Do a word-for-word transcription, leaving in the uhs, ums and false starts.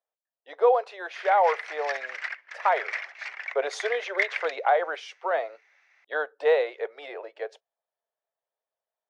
You go into your shower feeling tired, but as soon as you reach for the Irish Spring, your day immediately gets